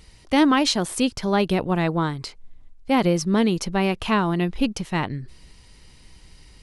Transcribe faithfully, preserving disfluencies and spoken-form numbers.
Then I shall seek till I get what I want. That is, money to buy a cow and a pig to fatten.